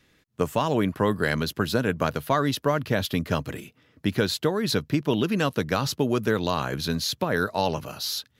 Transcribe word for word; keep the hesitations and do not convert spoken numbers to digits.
The following program is presented by the Far East Broadcasting Company because stories of people living out the gospel with their lives inspire all of us.